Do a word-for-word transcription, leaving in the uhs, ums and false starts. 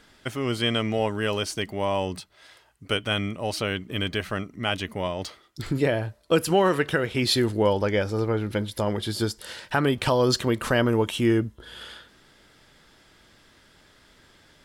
If it was in a more realistic world, but then also in a different magic world. Yeah. It's more of a cohesive world, I guess, as opposed to Adventure Time, which is just how many colors can we cram into a cube?